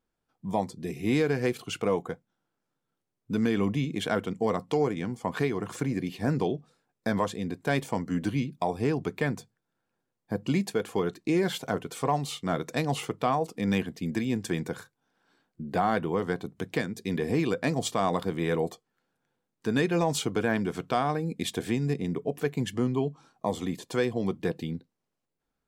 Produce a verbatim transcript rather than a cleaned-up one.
Want de Heere heeft gesproken. De melodie is uit een oratorium van Georg Friedrich Händel en was in de tijd van Budry al heel bekend. Het lied werd voor het eerst uit het Frans naar het Engels vertaald in negentien drieëntwintig. Daardoor werd het bekend in de hele Engelstalige wereld. De Nederlandse berijmde vertaling is te vinden in de opwekkingsbundel als lied tweehonderddertien.